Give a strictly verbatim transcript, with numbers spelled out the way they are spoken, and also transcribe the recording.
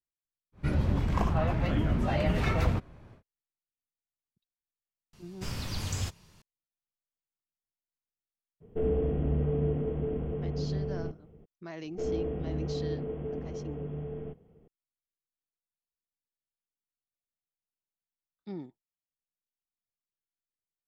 买吃的，买零食，买零食，很开心。嗯。